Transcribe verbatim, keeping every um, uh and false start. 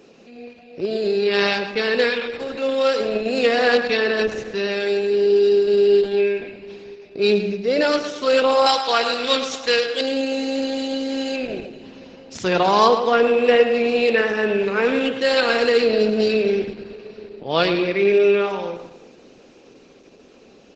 إياك نعبد وإياك نستعين اهدنا الصراط المستقيم صراط الذين أنعمت عليهم غير المغضوب